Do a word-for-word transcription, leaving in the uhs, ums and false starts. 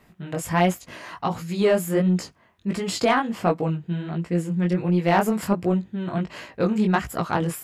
Das heißt, auch wir sind mit den Sternen verbunden und wir sind mit dem Universum verbunden und irgendwie macht es auch alles